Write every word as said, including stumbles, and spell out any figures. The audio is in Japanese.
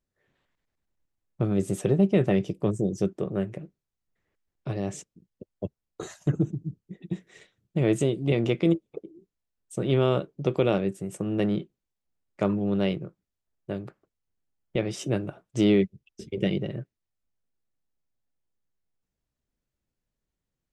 まあ、別にそれだけのために結婚するのちょっとなんか、あれだし。なんか別に、でも逆に、その今のところは別にそんなに願望もないの。なんか、やべし、なんだ、自由にみたいみたいな。